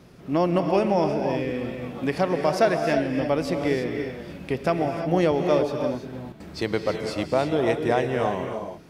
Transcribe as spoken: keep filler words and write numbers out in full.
No, no podemos eh, dejarlo pasar este año, me parece que, que estamos muy abocados a ese tema. Siempre participando y este año